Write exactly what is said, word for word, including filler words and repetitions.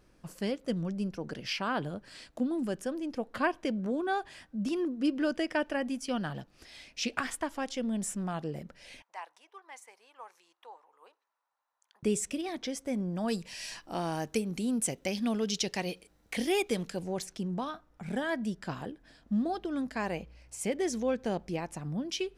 Fel de mult dintr-o greșeală, cum învățăm dintr-o carte bună din biblioteca tradițională. Și asta facem în Smart Lab. Dar ghidul meseriilor viitorului descrie aceste noi uh, tendințe tehnologice care credem că vor schimba radical modul în care se dezvoltă piața muncii